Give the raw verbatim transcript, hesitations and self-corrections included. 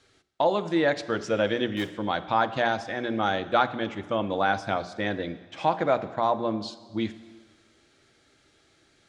All of the experts that I've interviewed for my podcast and in my documentary film, The Last House Standing, talk about the problems we